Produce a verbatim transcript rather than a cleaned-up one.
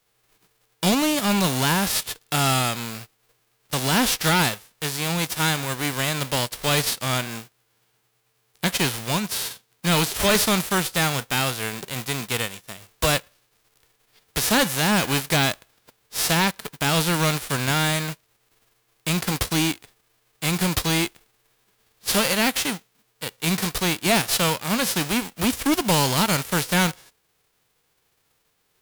only on the last um, the last drive is the only time where we ran the ball twice on. Actually, it was once. No, it was twice on first down with Bowser and, and didn't get anything. But besides that, we've got sack, Bowser run for nine, incomplete, incomplete. So it actually it, incomplete. Yeah. So honestly, we we threw the ball a lot on first down.